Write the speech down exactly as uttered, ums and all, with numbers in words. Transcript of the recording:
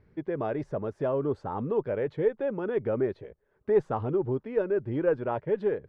તે મારી સમસ્યાઓનો સામનો કરે છે તે મને ગમે છે. તે સહાનુભૂતિ અને ધીરજ રાખે છે.